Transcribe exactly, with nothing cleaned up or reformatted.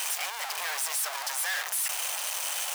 and irresistible desserts.